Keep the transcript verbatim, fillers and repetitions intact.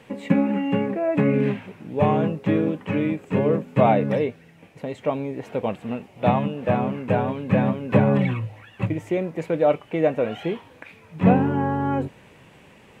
One, two, three, four, five. है यसमा strongly यस्तो गर्छु म down down down down down फेरि सेम त्यसपछि अर्को के जान्छ भनेपछि